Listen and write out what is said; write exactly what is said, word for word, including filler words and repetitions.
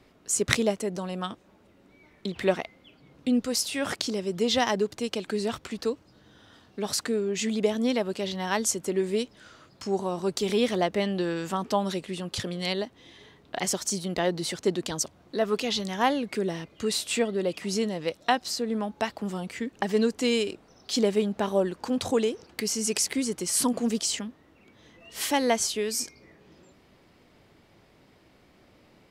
s'est pris la tête dans les mains. Il pleurait. Une posture qu'il avait déjà adoptée quelques heures plus tôt, lorsque Julie Bernier, l'avocat général, s'était levé pour requérir la peine de vingt ans de réclusion criminelle assortie d'une période de sûreté de quinze ans. L'avocat général, que la posture de l'accusé n'avait absolument pas convaincu, avait noté qu'il avait une parole contrôlée, que ses excuses étaient sans conviction, fallacieuses